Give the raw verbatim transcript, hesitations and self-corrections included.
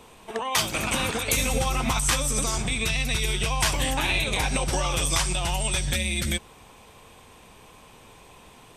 In the water, my sisters, I'm be landing your yard. I ain't got no brothers, I'm the only baby.